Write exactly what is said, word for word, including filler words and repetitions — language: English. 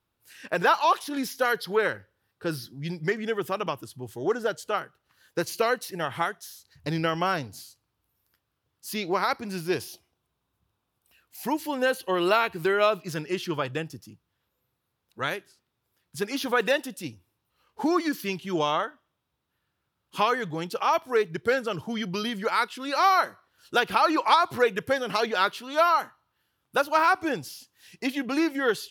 And that actually starts where? Because maybe you never thought about this before. Where does that start? That starts in our hearts and in our minds. See, what happens is this. Fruitfulness or lack thereof is an issue of identity, right? It's an issue of identity. Who you think you are, how you're going to operate depends on who you believe you actually are. Like how you operate depends on how you actually are. That's what happens. If you believe you're